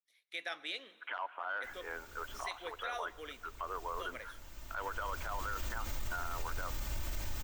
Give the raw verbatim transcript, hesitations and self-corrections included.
que también estos secuestrados políticos, hombres.